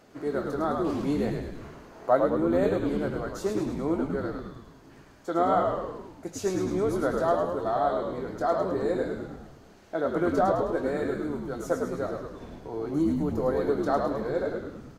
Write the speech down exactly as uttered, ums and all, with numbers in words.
ပြီးတော့ကျွန်တော်သူ့မေးတယ်ဘာလို့မျိုးလဲလို့မေးတော့ချင်းလူမျိုးလို့ပြောတယ်ကျွန်တော်ကချင်းလူမျိုးဆိုတာကြားဘူးလားလို့မေးတော့ကြားဘူးတယ်တဲ့အဲ့တော့ဘယ်လိုကြားဘူးလဲလို့သူပြန်ဆက်ပြီးတော့ဟိုညီကိုတော်တယ်လို့ကြားဘူးတယ်တဲ့